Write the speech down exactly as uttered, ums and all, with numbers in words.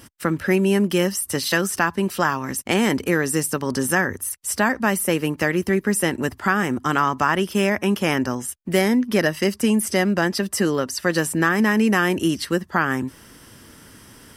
From premium gifts to show-stopping flowers and irresistible desserts, start by saving thirty-three percent with Prime on all body care and candles. Then get a fifteen stem bunch of tulips for just nine ninety-nine each with Prime.